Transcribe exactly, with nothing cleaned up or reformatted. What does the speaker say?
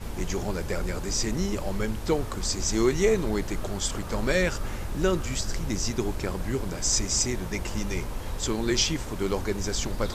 Et durant la dernière décennie, en même temps que ces éoliennes ont été construites en mer, l'industrie des hydrocarbures n'a cessé de décliner. Selon les chiffres de l'organisation patronale,